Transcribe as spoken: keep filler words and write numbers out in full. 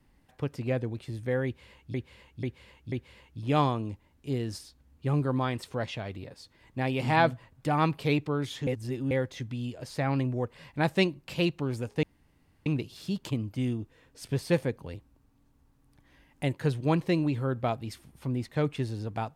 put together, which is very, very, very young, is younger minds, fresh ideas. Now you have mm-hmm. Dom Capers, who is there to be a sounding board, and I think Capers, the thing, thing that he can do specifically, and because one thing we heard about these from these coaches is about